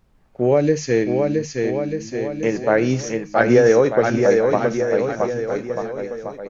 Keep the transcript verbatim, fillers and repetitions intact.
¿Cuál es el, cuál es el, cuál es el, el país el a día de hoy? ¿Cuál es el día de hoy?